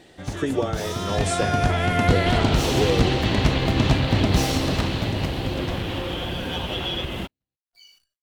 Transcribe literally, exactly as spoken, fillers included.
Pre-wired and all set.